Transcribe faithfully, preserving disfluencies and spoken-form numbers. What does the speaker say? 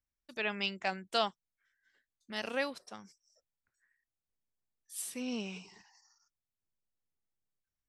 pero me encantó. Me re gustó. Sí.